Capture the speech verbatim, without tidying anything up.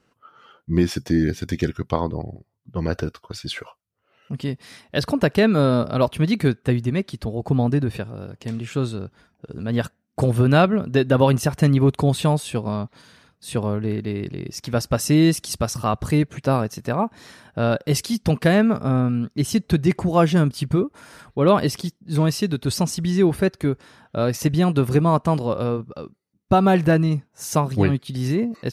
mais c'était c'était quelque part dans dans ma tête, quoi, c'est sûr. Ok. Est-ce qu'on t'a quand même euh, alors tu me dis que t'as eu des mecs qui t'ont recommandé de faire euh, quand même les choses euh, de manière convenable, d'avoir un certain niveau de conscience sur euh, sur les, les, les, ce qui va se passer, ce qui se passera après, plus tard, et cetera. Euh, est-ce qu'ils t'ont quand même euh, essayé de te décourager un petit peu, ou alors est-ce qu'ils ont essayé de te sensibiliser au fait que euh, c'est bien de vraiment attendre euh, pas mal d'années sans rien oui. utiliser?